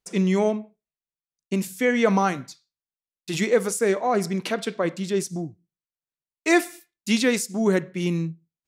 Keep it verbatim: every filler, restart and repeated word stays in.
In your inferior mind, did you ever say, oh, he's been captured by D J Sbu? If D J Sbu had been